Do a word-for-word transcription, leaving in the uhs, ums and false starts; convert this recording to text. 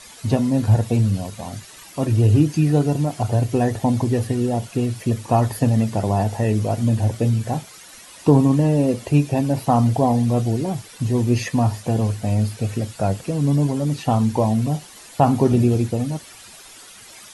जब मैं घर पे नहीं होता हूँ। और यही चीज़ अगर मैं अदर प्लेटफॉर्म को, जैसे ये आपके फ्लिपकार्ट से मैंने करवाया था, एक बार मैं घर पे नहीं था, तो उन्होंने ठीक है मैं शाम को आऊँगा बोला, जो विश मास्टर होते हैं इसके फ्लिपकार्ट के, उन्होंने बोला मैं शाम को आऊँगा, शाम को डिलीवरी करूँगा।